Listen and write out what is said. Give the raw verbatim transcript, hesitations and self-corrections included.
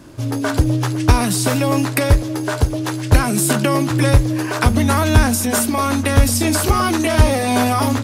I still don't get, dance, don't play. I've been online since Monday, since Monday. I'm